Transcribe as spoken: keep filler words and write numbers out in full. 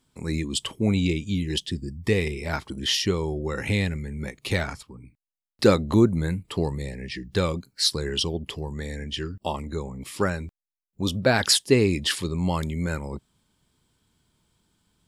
It was twenty-eight years to the day after the show where Hanneman met Catherine. Doug Goodman, tour manager Doug, Slayer's old tour manager, ongoing friend, was backstage for the Monumental.